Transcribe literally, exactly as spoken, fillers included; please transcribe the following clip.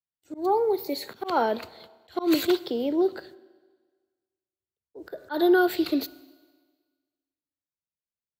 What's wrong with this card? Tom Hickey, look. look. I don't know if you can...